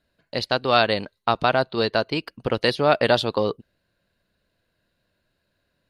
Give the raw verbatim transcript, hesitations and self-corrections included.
Estatuaren aparatuetatik prozesua erasoko du.